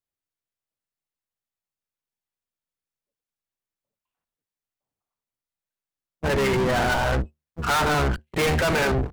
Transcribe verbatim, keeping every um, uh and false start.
अरे यार! हाँ, हाँ, प्रियंका मैम।